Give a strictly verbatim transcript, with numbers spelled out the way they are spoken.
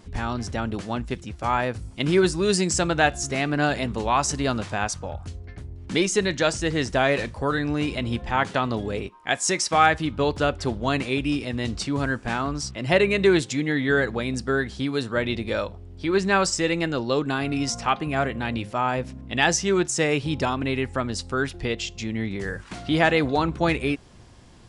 pounds down to one fifty-five, and he was losing some of that stamina and velocity on the fastball. Mason adjusted his diet accordingly and he packed on the weight. At six five, he built up to one eighty and then two hundred pounds, and heading into his junior year at Waynesburg, he was ready to go. He was now sitting in the low nineties, topping out at ninety-five, and as he would say, he dominated from his first pitch junior year. He had a one point eight